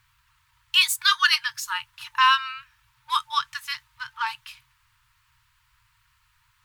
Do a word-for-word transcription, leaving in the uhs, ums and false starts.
It's not what it looks like. Um, what what does it look like?